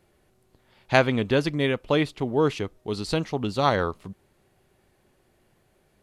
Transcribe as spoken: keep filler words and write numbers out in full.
Having a designated place to worship was a central desire for